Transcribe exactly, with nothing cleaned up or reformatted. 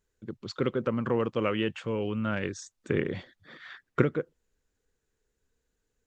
que pues creo que también Roberto le había hecho una, este, creo que